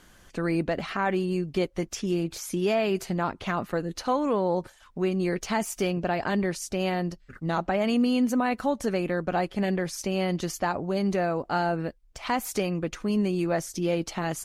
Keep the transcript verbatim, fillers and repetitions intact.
three, but how do you get the T H C A to not count for the total when you're testing? But I understand, not by any means am I a cultivator, but I can understand just that window of testing between the U S D A tests